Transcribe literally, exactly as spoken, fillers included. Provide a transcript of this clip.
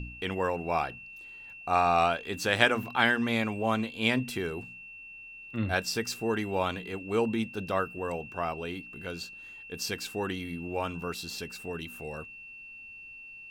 in worldwide. Uh, it's ahead of Iron Man one and two mm. at six forty-one. It will beat The Dark World probably because it's six forty-one versus six forty-four.